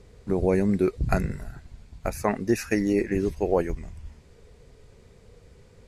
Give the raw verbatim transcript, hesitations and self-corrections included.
le royaume de Han, afin d'effrayer les autres royaumes.